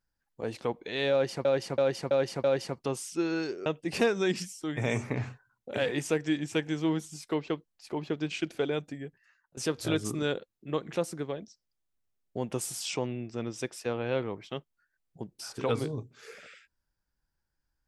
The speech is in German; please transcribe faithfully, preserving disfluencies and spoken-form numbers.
Weil ich glaube, eher, ich habe, ich habe, ich habe, ich habe, ich habe das, äh, hab, Digga, sag ich so. Ey, ich sag dir, ich sag dir so, wie es ist, ich glaube, ich habe, ich glaube, ich habe den Shit verlernt, Digga. Also ich habe zuletzt in Also, der neunten Klasse geweint und das ist schon seine sechs Jahre her, glaube ich, ne? Und glaub mir, also,